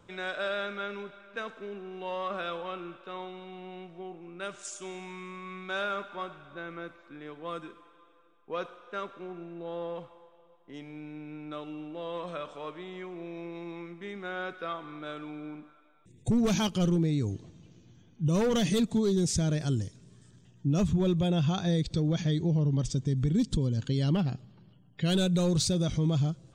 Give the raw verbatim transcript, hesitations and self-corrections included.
آمنوا اتقوا الله ولتنظر نفس ما قدمت لغد واتقوا الله إن الله خبير بما تعملون كو حق الرميو دور حلكو إذن ساري الله نف والبنها ايكتو وحي أهر مرستي بالرتولة قيامها كان دور سدحمها